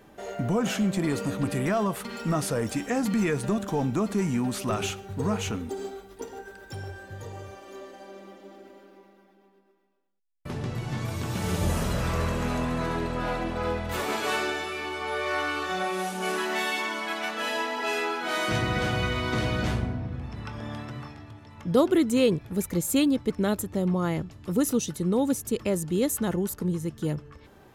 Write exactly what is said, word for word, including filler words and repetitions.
Больше интересных материалов на сайте эс би эс точка ком точка эй ю слэш Russian. Добрый день! Воскресенье, пятнадцатое мая. Вы слушаете новости эс би эс на русском языке.